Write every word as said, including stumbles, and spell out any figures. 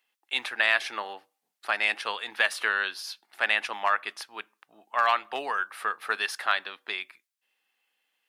international financial investors, financial markets would are on board for, for this kind of big